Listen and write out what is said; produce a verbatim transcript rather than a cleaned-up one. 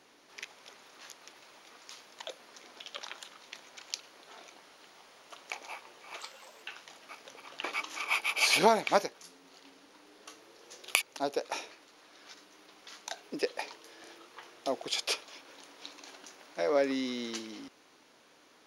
座れ、待て。待て。見て。あ、落っこっちゃった。はい、終わり。